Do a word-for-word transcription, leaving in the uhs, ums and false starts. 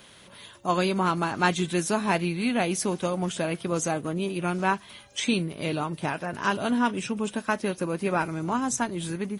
آقای محمد مجیدرضا حریری رئیس اتاق مشترک بازرگانی ایران و چین اعلام کردن. الان هم ایشون پشت خط ارتباطی برنامه ما هستن. اجازه بدید